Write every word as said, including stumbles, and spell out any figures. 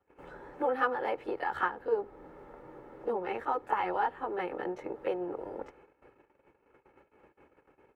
หนูทำอะไรผิดอะค่ะคือหนูไม่เข้าใจว่าทำไมมันถึงเป็นหนู